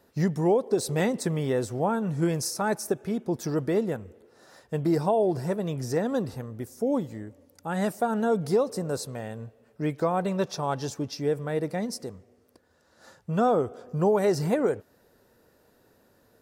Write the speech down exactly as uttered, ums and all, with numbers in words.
You brought this man to me as one who incites the people to rebellion. And behold, having examined him before you, I have found no guilt in this man regarding the charges which you have made against him. No, nor has Herod.